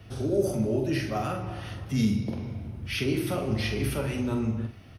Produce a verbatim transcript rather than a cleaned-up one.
Hochmodisch war, die Schäfer und Schäferinnen